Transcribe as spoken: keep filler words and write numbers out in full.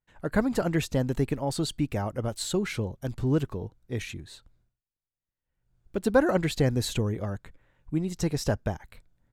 are coming to understand that they can also speak out about social and political issues. But to better understand this story arc, we need to take a step back